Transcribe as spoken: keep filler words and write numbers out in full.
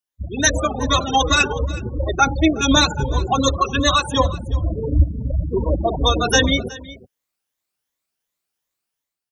L'inaction gouvernementale est un crime de masse contre notre génération, contre nos amis.